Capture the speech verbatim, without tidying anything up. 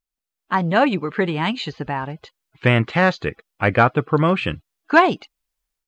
I know you were pretty anxious about it. Fantastic. I got the promotion. Great.